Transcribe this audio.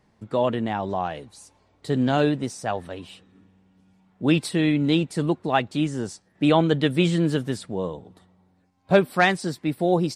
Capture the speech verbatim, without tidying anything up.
God in our lives to know this salvation. We too need to look like Jesus beyond the divisions of this world. Pope Francis, before he